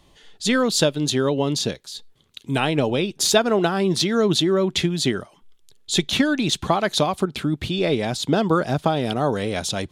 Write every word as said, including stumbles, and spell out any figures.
zero seven zero one six, nine oh eight, seven oh nine, zero zero two zero. Securities products offered through P A S, member F I N R A S I P.